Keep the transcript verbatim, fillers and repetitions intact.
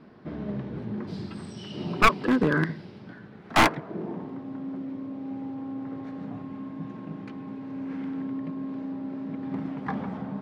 Oh, there they are.